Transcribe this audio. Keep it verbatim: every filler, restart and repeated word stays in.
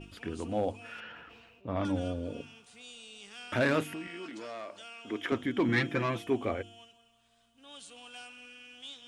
ですけれども、あの開発というよりはどっちかというとメンテナンスとか